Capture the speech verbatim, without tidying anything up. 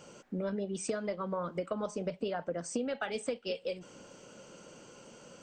no es mi visión de cómo, de cómo se investiga, pero sí me parece que el